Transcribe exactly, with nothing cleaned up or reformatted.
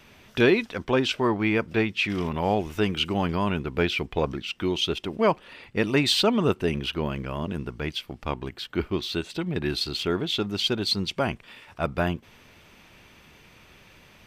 Update, a place where we update you on all the things going on in the Batesville Public School System. Well, at least some of the things going on in the Batesville Public School System. It is the service of the Citizens Bank, a bank